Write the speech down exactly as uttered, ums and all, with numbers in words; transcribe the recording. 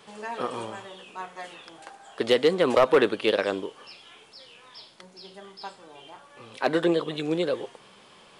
Enggak, uh-uh. kemarin itu. Kejadian jam berapa diperkirakan, Bu? Jam tiga, jam empat loh, Pak. Ada dengar bunyi-bunyi enggak, Bu?